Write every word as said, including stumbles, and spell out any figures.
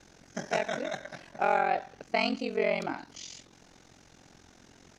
All right. Thank you very much.